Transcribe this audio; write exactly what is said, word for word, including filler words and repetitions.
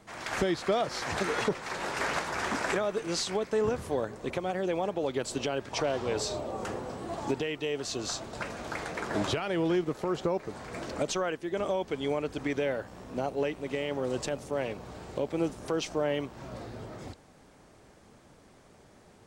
faced us. You know, this is what they live for. They come out here, they want to bowl against the Johnny Petraglias, the Dave Davises. And Johnny will leave the first open. That's right. If you're going to open, you want it to be there, not late in the game or in the tenth frame. Open the first frame.